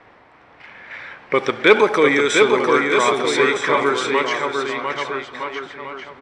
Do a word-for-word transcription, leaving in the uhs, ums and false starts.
But the biblical use of the word prophecy covers much, covers much, much, much, much.